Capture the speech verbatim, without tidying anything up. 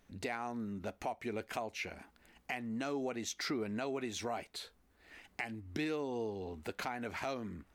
down the popular culture and know what is true and know what is right and build the kind of home